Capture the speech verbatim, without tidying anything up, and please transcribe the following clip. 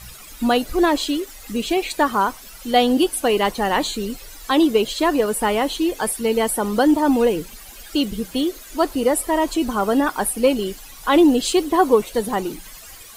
मैथुनाशी, विशेषतः लैंगिक स्वैराचाराशी आणि वेश्या व्यवसायाशी असलेल्या संबंधामुळे ती भीती व तिरस्काराची भावना असलेली आणि निषिद्ध गोष्ट झाली.